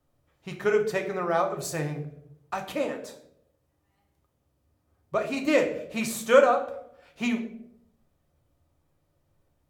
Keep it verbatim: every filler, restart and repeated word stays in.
He could have taken the route of saying, I can't. But he did. He stood up. He